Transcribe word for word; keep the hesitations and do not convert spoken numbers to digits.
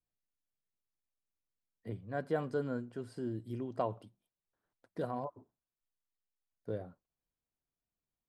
哎，那这样真的就是一路到底。然后，对啊，